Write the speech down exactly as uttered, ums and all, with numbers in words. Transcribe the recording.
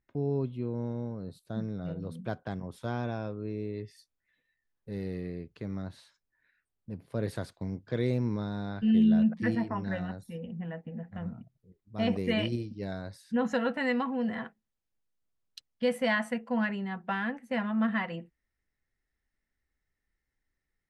pollo, están la- los Ok. plátanos árabes, eh, ¿qué más? De fresas con crema, Mm, fresas con crema, gelatinas, sí, gelatinas ah, también. Este, banderillas. nosotros tenemos una que se hace con harina pan, que se llama majarit.